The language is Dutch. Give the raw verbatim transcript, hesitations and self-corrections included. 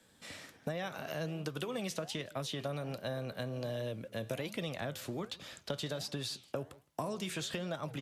Nou ja, en de bedoeling is dat je, als je dan een, een, een, een berekening uitvoert, dat je dat dus op al die verschillende amplitudes